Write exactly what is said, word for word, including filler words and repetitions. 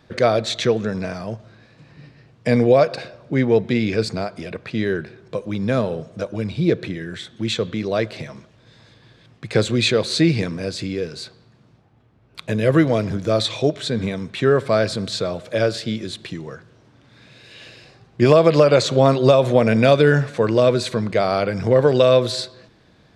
God's children now, and what we will be has not yet appeared, but we know that when he appears, we shall be like him, because we shall see him as he is. And everyone who thus hopes in him purifies himself as he is pure. Beloved, let us one, love one another, for love is from God, and whoever loves